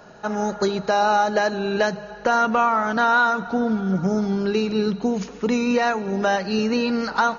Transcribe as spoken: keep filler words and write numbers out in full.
قتالا لاتبعناكم هم للكفر يومئذ